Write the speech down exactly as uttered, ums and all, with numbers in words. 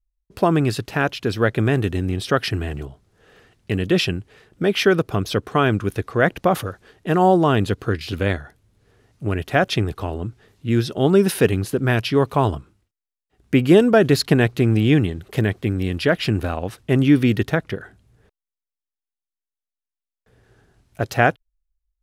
Plumbing is attached as recommended in the instruction manual. In addition, make sure the pumps are primed with the correct buffer and all lines are purged of air. When attaching the column, use only the fittings that match your column. Begin by disconnecting the union connecting the injection valve and U V detector. Attach